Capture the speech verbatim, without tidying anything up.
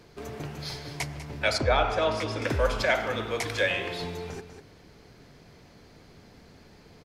As God tells us in the first chapter of the book of James,